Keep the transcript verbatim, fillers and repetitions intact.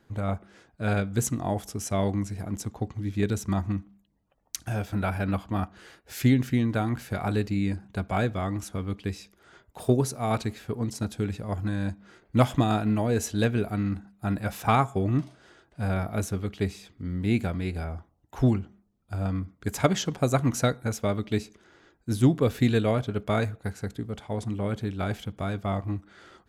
da äh, Wissen aufzusaugen, sich anzugucken, wie wir das machen. Äh, von daher nochmal vielen, vielen Dank für alle, die dabei waren. Es war wirklich großartig, für uns natürlich auch eine nochmal ein neues Level an, an Erfahrung. Äh, also wirklich mega, mega cool. Ähm, jetzt habe ich schon ein paar Sachen gesagt. Es war wirklich super viele Leute dabei. Ich habe gesagt, über tausend Leute, die live dabei waren.